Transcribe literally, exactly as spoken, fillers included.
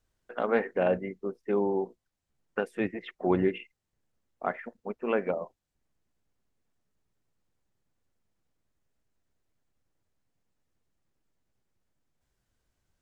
na verdade, do seu, das suas escolhas. Acho muito legal.